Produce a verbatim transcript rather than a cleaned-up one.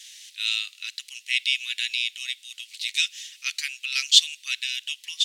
uh, ataupun P D Madani dua ribu dua puluh tiga akan berlangsung pada dua puluh